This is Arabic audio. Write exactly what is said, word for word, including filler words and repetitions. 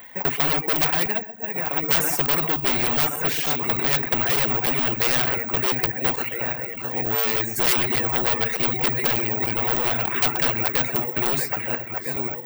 وفاهم كل حاجة، بس برضه بيناقش قضية اجتماعية مهمة اللي هي قضية البخل، وازاي ان هو بخيل جدا، وان هو حتى لما جات له فلوس